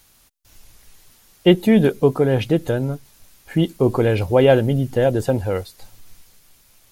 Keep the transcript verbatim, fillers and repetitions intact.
Études au collège d'Eton, puis au collège royal militaire de Sandhurst.